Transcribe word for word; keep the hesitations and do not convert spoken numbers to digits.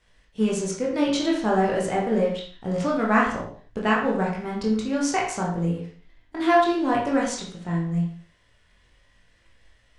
He is as good-natured a fellow as ever lived, a little of a rattle, but that will recommend him to your sex, I believe. And how do you like the rest of the family?"